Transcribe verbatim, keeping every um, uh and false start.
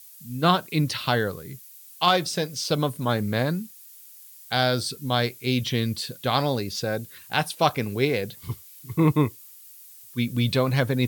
not entirely. I've sent some of my men. As my agent Donnelly said, that's fucking weird. we we don't have anything